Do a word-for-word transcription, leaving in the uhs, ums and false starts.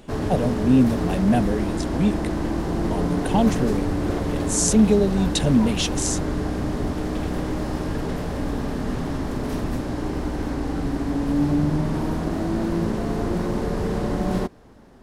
I don't mean that my memory is weak. On the contrary, it's singularly tenacious.